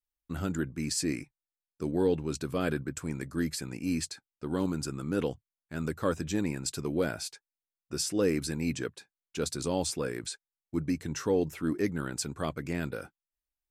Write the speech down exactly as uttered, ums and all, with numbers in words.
one hundred B C, the world was divided between the Greeks in the east, the Romans in the middle, and the Carthaginians to the west. The slaves in Egypt, just as all slaves, would be controlled through ignorance and propaganda.